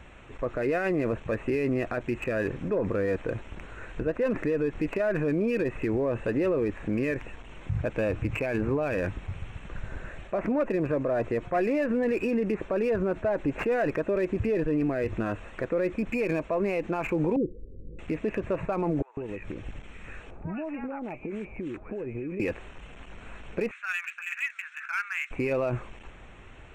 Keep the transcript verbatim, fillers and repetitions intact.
покаяние во спасение, а печаль доброе это. Затем следует печаль же мира сего, соделывает смерть. Это печаль злая. Посмотрим же, братья, полезна ли или бесполезна та печаль, которая теперь занимает нас, которая теперь наполняет нашу грудь и слышится в самом голосе. Может ли она принести пользу или нет? Представим, что лежит бездыханное тело,